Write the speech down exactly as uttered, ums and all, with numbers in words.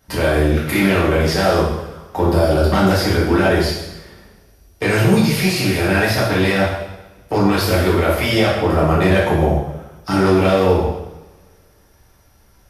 contra el crimen organizado, contra las bandas irregulares. Pero es muy difícil ganar esa pelea por nuestra geografía, por la manera como han logrado